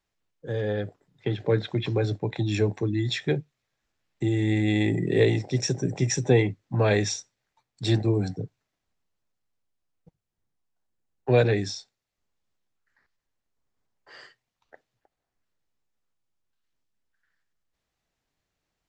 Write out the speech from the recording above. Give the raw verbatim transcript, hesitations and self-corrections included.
é, que a gente pode discutir mais um pouquinho de geopolítica. E, e aí, o que que você, o que que você tem mais de dúvida? Ou era isso?